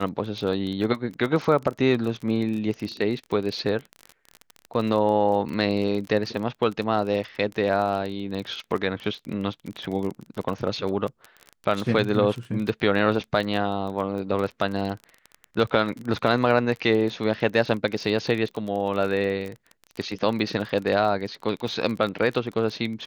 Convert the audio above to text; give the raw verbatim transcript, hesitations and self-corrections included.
Bueno, pues eso, y yo creo que creo que fue a partir del dos mil dieciséis, puede ser, cuando me interesé más por el tema de G T A y Nexus, porque Nexus no, seguro lo conocerás seguro. En plan, Sí, fue de los, eso sí. de los pioneros de España, bueno, de habla España, los, can- los canales más grandes que subían G T A, en plan que seguía series como la de que si zombies en el G T A, que si co- cosas, en plan retos y cosas así